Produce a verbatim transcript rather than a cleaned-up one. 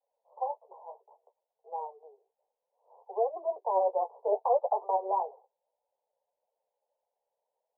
Stop your husband. Now leave. When will Paradox stay out of my life?